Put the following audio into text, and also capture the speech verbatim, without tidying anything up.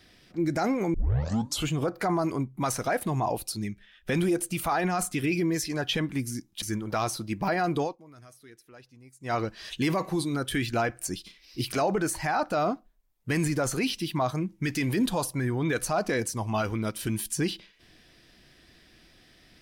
Ein Gedanken, um zwischen Röttgermann und Marcel Reif nochmal aufzunehmen. Wenn du jetzt die Vereine hast, die regelmäßig in der Champions League sind und da hast du die Bayern, Dortmund, dann hast du jetzt vielleicht die nächsten Jahre Leverkusen und natürlich Leipzig. Ich glaube, dass Hertha, wenn sie das richtig machen, mit den Windhorst-Millionen, der zahlt ja jetzt nochmal hundertfünfzig,